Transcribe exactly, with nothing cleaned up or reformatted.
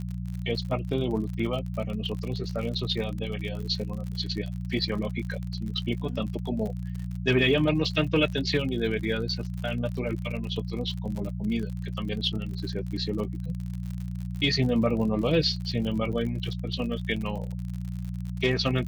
que es parte de evolutiva, para nosotros estar en sociedad debería de ser una necesidad fisiológica, si me explico, Ujú. tanto como debería llamarnos tanto la atención y debería de ser tan natural para nosotros como la comida, que también es una necesidad fisiológica. Y sin embargo no lo es. Sin embargo hay muchas personas que no, que son